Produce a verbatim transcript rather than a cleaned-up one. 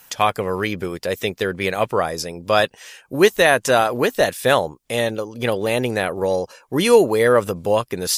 talk of a reboot, I think there would be an uprising. But with that, uh, with that film and, you know, landing that role, were you aware of the book and the